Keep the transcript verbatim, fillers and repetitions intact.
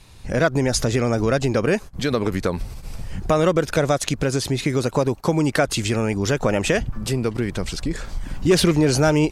Radny miasta Zielona Góra, dzień dobry. Dzień dobry, witam. Pan Robert Karwacki, prezes Miejskiego Zakładu Komunikacji w Zielonej Górze, kłaniam się. Dzień dobry, witam wszystkich. Jest również z nami